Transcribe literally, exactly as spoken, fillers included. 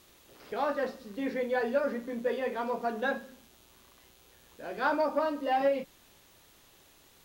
Grâce à cette idée géniale-là, j'ai pu me payer un gramophone neuf. Le gramophone de la